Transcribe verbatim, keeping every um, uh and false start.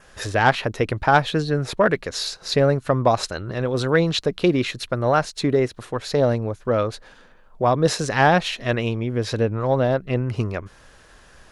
Zash had taken passage in the Spartacus, sailing from Boston, and it was arranged that Katie should spend the last two days before sailing with Rose, while Missus Ashe and Amy visited an old aunt in Hingham.